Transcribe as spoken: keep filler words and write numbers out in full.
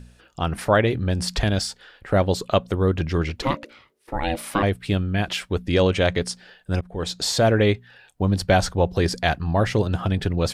On Friday, men's tennis travels up the road to Georgia Tech for a five p.m. match with the Yellow Jackets. And then, of course, Saturday, women's basketball plays at Marshall in Huntington, West